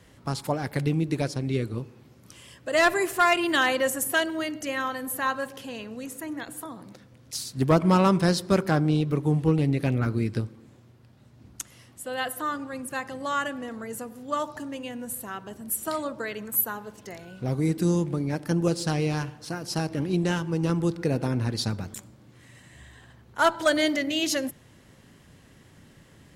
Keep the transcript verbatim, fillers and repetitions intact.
Pascual Academy dekat San Diego. But every Friday night as the sun went down and Sabbath came, we sang that song. Jumat malam Vesper kami berkumpul nyanyikan lagu itu. So that song brings back a lot of memories of welcoming in the Sabbath and celebrating the Sabbath day. Lagu itu mengingatkan buat saya saat-saat yang indah menyambut kedatangan hari Sabat. Upland Indonesian